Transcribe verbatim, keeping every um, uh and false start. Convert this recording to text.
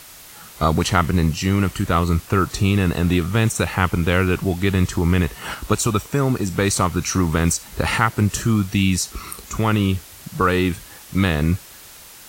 uh, which happened in June of two thousand thirteen, and, and the events that happened there that we'll get into in a minute. But so the film is based off the true events that happened to these twenty brave men